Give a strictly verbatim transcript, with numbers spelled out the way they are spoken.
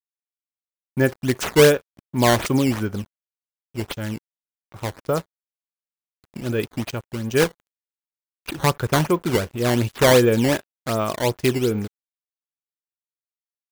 Netflix'te Masum'u izledim geçen hafta ya da iki üç hafta önce. Hakikaten çok güzel. Yani hikayelerini altı yedi bölümde